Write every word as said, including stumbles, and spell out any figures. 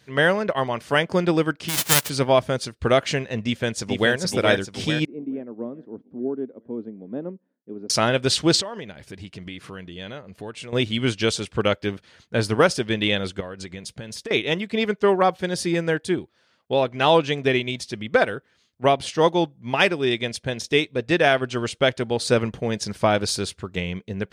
In Maryland, Armand Franklin delivered key stretches of offensive production and defensive, defensive awareness that either keyed Indiana runs or thwarted opposing momentum. It was a sign of the Swiss Army knife that he can be for Indiana. Unfortunately, he was just as productive as the rest of Indiana's guards against Penn State. And you can even throw Rob Phinisee in there too. While acknowledging that he needs to be better, Rob struggled mightily against Penn State, but did average a respectable seven points and five assists per game in the